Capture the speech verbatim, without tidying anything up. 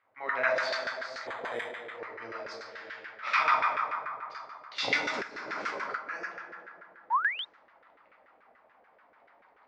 More deaths. I realized how Jesus fuck, man.